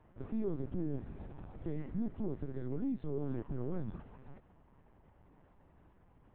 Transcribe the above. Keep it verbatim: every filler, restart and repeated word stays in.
Tío, que, que, que no estuvo cerca del golizo, doble, pero bueno.